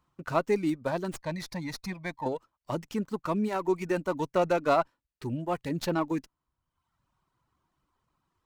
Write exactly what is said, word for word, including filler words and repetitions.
ಖಾತೆಲಿ ಬ್ಯಾಲೆನ್ಸ್ ಕನಿಷ್ಠ ಎಷ್ಟಿರ್ಬೇಕೋ ಅದ್ಕಿಂತ್ಲೂ ಕಮ್ಮಿ ಆಗೋಗಿದೆ ಅಂತ ಗೊತ್ತಾದಾಗ ತುಂಬಾ ಟೆನ್ಷನ್ ಆಗೋಯ್ತು.